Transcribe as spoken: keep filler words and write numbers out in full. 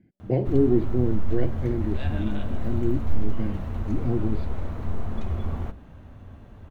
Butler was born Brett Anderson in Henry, Alabama, the eldest